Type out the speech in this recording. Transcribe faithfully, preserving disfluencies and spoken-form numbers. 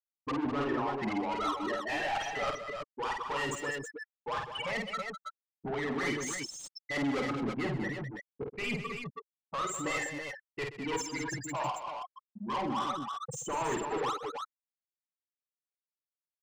Let me run it on to you all now. We have Ad Astra, Black Klansman, Black Panther, Warrior Race, and you have Forgiveness, The Faith, First Man, If Feels Free to Talk, Roma, Star is Born.